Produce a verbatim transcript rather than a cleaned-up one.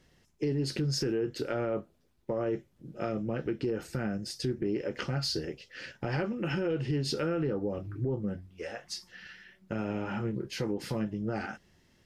It is considered uh, by uh, Mike McGear fans to be a classic. I haven't heard his earlier one, Woman, yet. Uh, having trouble finding that.